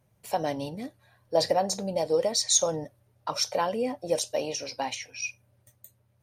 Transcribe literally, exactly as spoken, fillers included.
Femenina, les grans dominadores són Austràlia i els Països Baixos.